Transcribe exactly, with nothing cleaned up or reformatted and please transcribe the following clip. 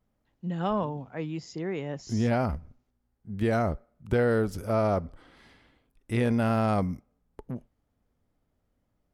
No, are you serious? Yeah. Yeah. There's uh, in um,